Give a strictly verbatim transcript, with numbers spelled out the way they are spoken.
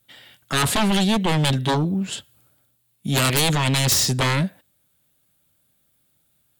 En février deux mille douze, il arrive un incident